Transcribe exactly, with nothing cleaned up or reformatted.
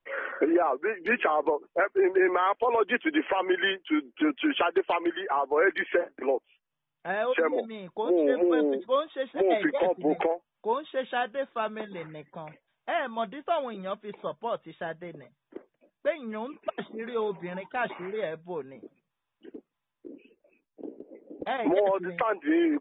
Yeah, which I've, in, in my apology to the family, to to to Shade family, I've already said a lot. Eh, o ti mi kò ń ṣe kò ń ṣe ṣe ẹ̀yẹ́ kò ń ṣe Shade family nìkan. Ẹ mọ̀dí táwọn èèyàn fi support Shade ni. Pé èèyàn ń tàṣírí obìnrin káṣírí ẹ̀ bò ni. Mo understand